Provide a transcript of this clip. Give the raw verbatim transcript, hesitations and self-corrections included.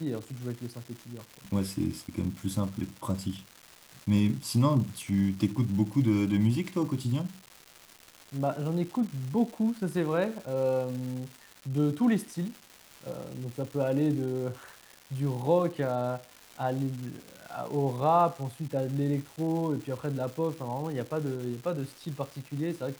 et ensuite jouer avec le synthétiseur, quoi. Ouais, c'est c'est quand même plus simple et pratique. Mais sinon, tu t'écoutes beaucoup de, de musique, toi, au quotidien? Bah, j'en écoute beaucoup, ça c'est vrai, euh, de tous les styles. Euh, donc ça peut aller de, du rock à, à l'é- à- au rap, ensuite à de l'électro, et puis après de la pop. Enfin, vraiment, il n'y a pas de, il y a pas de style particulier. C'est vrai que